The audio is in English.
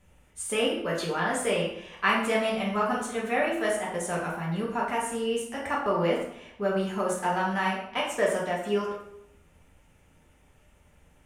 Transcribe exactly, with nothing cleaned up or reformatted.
Say what you want to say. I'm Jiamin and welcome to the very first episode of our new podcast series, A Cuppa With, where we host alumni, experts of their field,